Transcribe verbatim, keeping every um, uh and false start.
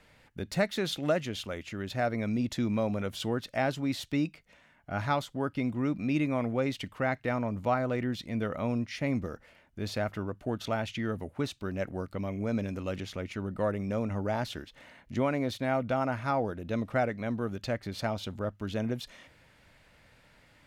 The Texas legislature is having a Me Too moment of sorts as we speak. A House working group meeting on ways to crack down on violators in their own chamber. This after reports last year of a whisper network among women in the legislature regarding known harassers. Joining us now, Donna Howard, a Democratic member of the Texas House of Representatives.